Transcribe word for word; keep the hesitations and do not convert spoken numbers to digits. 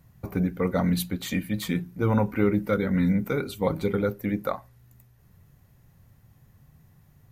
di programmi specifici devono prioritariamente svolgere le attività.